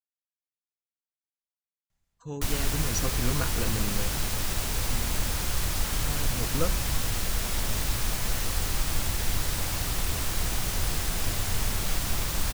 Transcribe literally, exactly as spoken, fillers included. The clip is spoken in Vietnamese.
Khô da đúng rồi, sau khi rửa mặt là mình ờ, thoa một lớp.